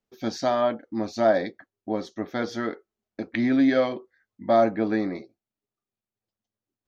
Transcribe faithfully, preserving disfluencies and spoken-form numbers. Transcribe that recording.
facade mosaic was Professor Giulio Bargellini.